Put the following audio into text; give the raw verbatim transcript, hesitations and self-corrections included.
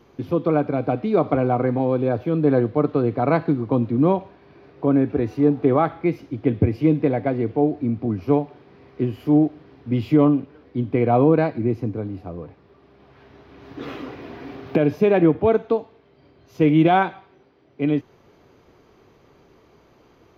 Soto la tratativa para la remodelación del aeropuerto de Carrasco y que continuó con el presidente Vázquez y que el presidente Lacalle Pou impulsó en su visión integradora y descentralizadora. Tercer aeropuerto seguirá en el